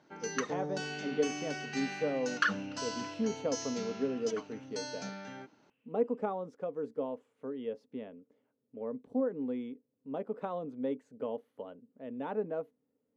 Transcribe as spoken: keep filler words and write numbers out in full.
If you haven't and get a chance to do so, it would be huge help for me. Would really, really appreciate that. Michael Collins covers golf for E S P N. More importantly, Michael Collins makes golf fun, and not enough